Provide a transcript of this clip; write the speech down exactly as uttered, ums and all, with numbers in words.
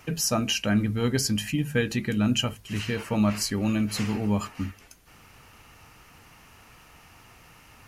Im Elbsandsteingebirge sind vielfältige landschaftliche Formationen zu beobachten.